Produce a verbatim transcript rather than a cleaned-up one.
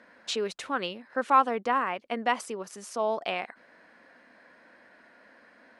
She was twenty, her father died, and Bessie was his sole heir.